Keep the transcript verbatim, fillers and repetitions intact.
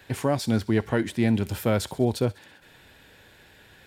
For us, and as we approach the end of the first quarter,